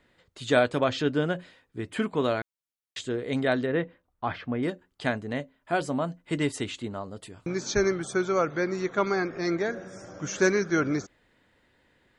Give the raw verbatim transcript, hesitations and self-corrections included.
Ticarete başladığını ve Türk olarak aştığı engelleri aşmayı kendine her zaman hedef seçtiğini anlatıyor. Nietzsche'nin bir sözü var. Beni yıkamayan engel güçlenir diyor Nietzsche.